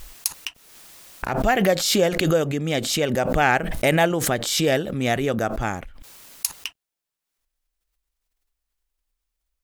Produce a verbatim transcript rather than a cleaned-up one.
apar gachiel kigoyo gi mia achiel gapar en aluf achiel mia ariyo gapar.